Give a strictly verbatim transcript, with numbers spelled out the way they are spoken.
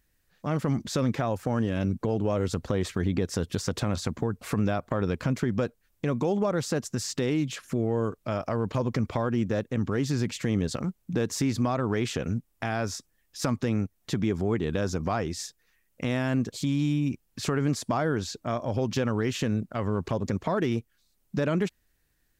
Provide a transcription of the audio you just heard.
I'm from Southern California, and Goldwater is a place where he gets a, just a ton of support from that part of the country. But, you know, Goldwater sets the stage for uh, a Republican Party that embraces extremism, that sees moderation as something to be avoided, as a vice. And he sort of inspires a, a whole generation of a Republican Party that understands